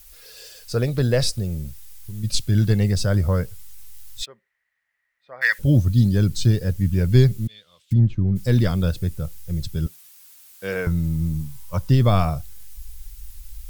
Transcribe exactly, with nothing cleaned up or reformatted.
Så længe belastningen på mit spil, den ikke er særlig høj, så, så har jeg brug for din hjælp til, at vi bliver ved med at fintune alle de andre aspekter af mit spil. Øhm, og det var